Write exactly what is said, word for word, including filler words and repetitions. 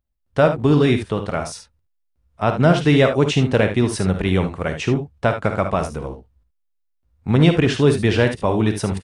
Так было и в тот раз. Однажды я очень торопился на прием к врачу, так как опаздывал. Мне пришлось бежать по улицам в